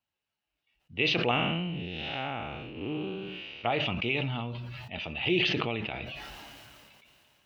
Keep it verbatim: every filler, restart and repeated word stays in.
Discipline, ja, vrij van kerenhout en van de heechste kwaliteit.